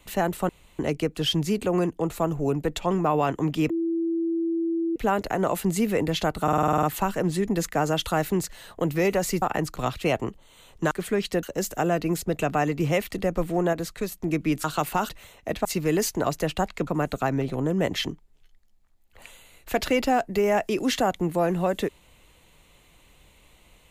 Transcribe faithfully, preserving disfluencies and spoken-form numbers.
entfernt von ägyptischen Siedlungen und von hohen Betonmauern umgeben. Plant eine Offensive in der Stadt Rafah im Süden des Gazastreifens und will, dass sie eingebracht werden. Nachgeflüchtet ist allerdings mittlerweile die Hälfte der Bewohner des Küstengebiets Rafah, etwa Zivilisten aus der Stadt, eins Komma drei Millionen Menschen. Vertreter der E U-Staaten wollen heute